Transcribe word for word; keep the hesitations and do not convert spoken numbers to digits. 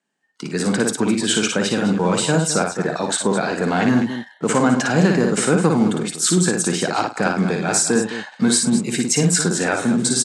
Die gesundheitspolitische Sprecherin Borchert sagte der Augsburger Allgemeinen, bevor man Teile der Bevölkerung durch zusätzliche Abgaben belaste, müssten Effizienzreserven im System